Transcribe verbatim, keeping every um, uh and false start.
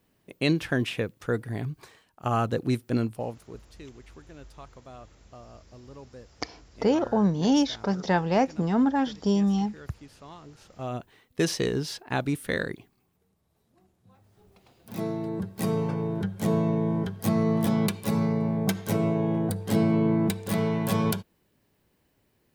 internship program uh, that we've been involved with too, which we're going to talk about uh, a little bit. Ты умеешь поздравлять с днем рождения. Uh, this is Abby Ferry.